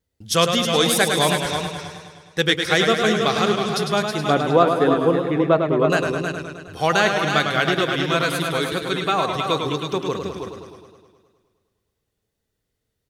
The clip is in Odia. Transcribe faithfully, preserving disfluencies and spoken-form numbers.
ଯଦି ପଇସା କମ୍ ତେବେ ଖାଇବା ପାଇଁ ବାହାରକୁ ଯିବା କିମ୍ବା ନୂଆ ସେଲଫୋନ୍ କିଣିବା ତୁଳନାରେ ଭଡ଼ା କିମ୍ବା ଗାଡ଼ିର ବୀମା ରାଶି ପୈଠ କରିବା ଅଧିକ ଗୁରୁତ୍ୱପୂର୍ଣ୍ଣ।